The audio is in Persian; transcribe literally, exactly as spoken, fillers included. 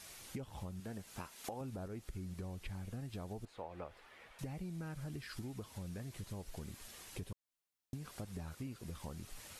یا خواندن فعال برای پیدا کردن جواب سوالات. در این مرحله شروع به خواندن کتاب کنید. کتاب عمیق و دقیق بخوانید